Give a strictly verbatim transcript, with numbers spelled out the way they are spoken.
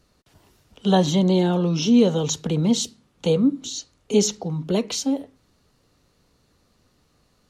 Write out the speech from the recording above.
La genealogia dels primers temps és complexa.